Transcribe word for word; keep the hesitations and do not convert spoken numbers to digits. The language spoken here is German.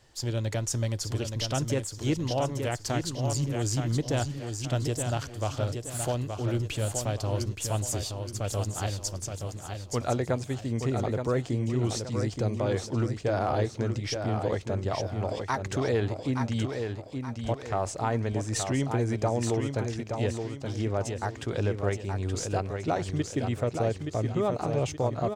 Ist wieder eine ganze Menge zu berichten. Stand jetzt jeden Morgen werktags um sieben Uhr sieben mit der Stand jetzt Nachtwache von Olympia zwanzig zwanzig, zwanzig einundzwanzig. Und alle ganz wichtigen Themen, alle Breaking News, die sich dann bei Olympia ereignen, die spielen wir euch dann ja auch noch aktuell in die Podcasts ein. Wenn ihr sie streamt, wenn ihr sie downloadet, dann kriegt ihr jeweils aktuelle Breaking News dann gleich mitgeliefert seid beim Hören anderer Sportarten.